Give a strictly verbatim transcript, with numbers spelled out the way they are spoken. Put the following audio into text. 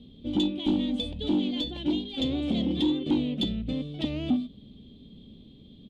Canastú y la familia José Hernández.